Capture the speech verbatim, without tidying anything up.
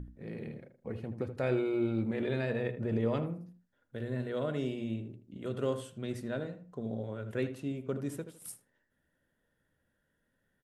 Eh, por ejemplo, está el melena de, de león, melena de león y, y otros medicinales como el reishi cordyceps.